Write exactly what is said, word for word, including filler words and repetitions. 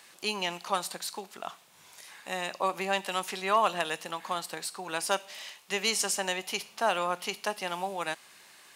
ingen konsthögskola. Eh, och vi har inte någon filial heller till någon konsthögskola. Så att det visar sig när vi tittar och har tittat genom åren